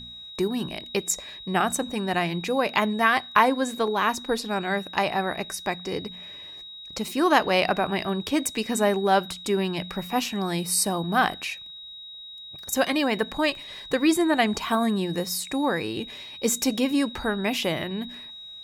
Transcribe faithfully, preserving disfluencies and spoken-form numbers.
doing it. It's not something that I enjoy. And that I was the last person on earth I ever expected to feel that way about my own kids, because I loved doing it professionally so much. So anyway, the point, the reason that I'm telling you this story is to give you permission